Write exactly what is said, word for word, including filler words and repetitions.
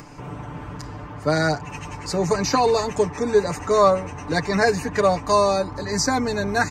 فسوف إن شاء الله أنقل كل الأفكار، لكن هذه فكرة. قال الإنسان من الناحية